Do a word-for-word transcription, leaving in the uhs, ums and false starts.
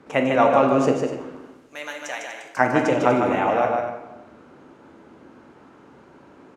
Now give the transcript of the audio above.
แค่นี้เราก็รู้สึกไม่มั่นใจครั้งที่เจอเขาอยู่แล้วแล้ว